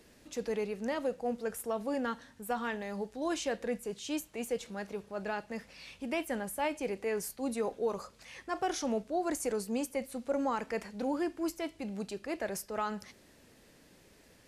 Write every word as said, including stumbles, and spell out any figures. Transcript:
Чотирирівневий комплекс «Лавина». Загальна його площа – тридцять шість тисяч метрів квадратних. Йдеться на сайті рітейл студіо крапка орг. На першому поверсі розмістять супермаркет, другий пустять під бутіки та ресторан.